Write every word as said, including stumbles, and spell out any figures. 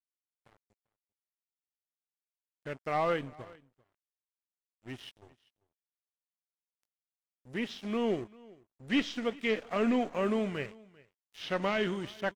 कर्ताവ് इनका विष्णु। विष्णु विश्व के अणु अणु में समाई हुई शक्ति